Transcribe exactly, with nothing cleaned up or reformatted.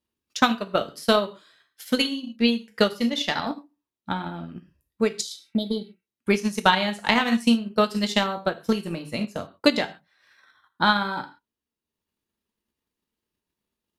chunk of both. So Flea beat Ghost in the Shell, um, which maybe recency bias. I haven't seen Ghost in the Shell, but Flea's amazing. So good job. Uh,